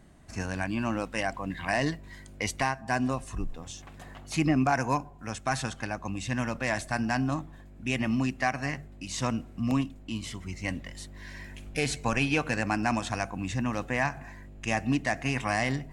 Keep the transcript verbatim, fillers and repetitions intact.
de la Unión Europea con Israel está dando frutos. Sin embargo, los pasos que la Comisión Europea están dando vienen muy tarde y son muy insuficientes. Es por ello que demandamos a la Comisión Europea que admita que Israel